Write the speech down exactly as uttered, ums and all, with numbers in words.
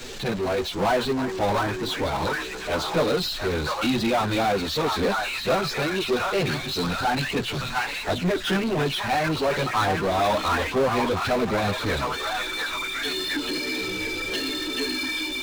headlights rising and falling at the swell, as Phyllis, his easy-on-the-eyes associate, does things with ease in the tiny kitchen, a kitchen which hangs like an eyebrow on the forehead of Telegraph Hill.